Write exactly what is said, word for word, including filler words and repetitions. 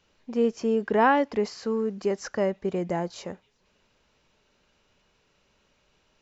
Дети играют, рисуют. Детская передача.